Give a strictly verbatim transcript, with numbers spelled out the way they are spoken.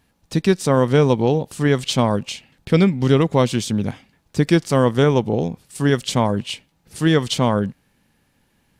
Tickets are available free of charge. 표는 무료로 구할 수 있습니다. Tickets are available free of charge. Free of charge.